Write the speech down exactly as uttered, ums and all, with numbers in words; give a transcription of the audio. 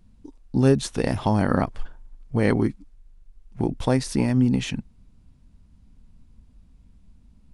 ledge there higher up where we will place the ammunition.